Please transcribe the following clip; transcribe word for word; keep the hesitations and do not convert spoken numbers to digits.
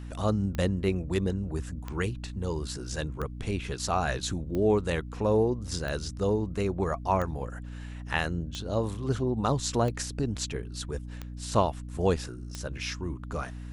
unbending women with great noses and rapacious eyes who wore their clothes as though they were armor, and of little mouse-like spinsters with soft voices and shrewd glances.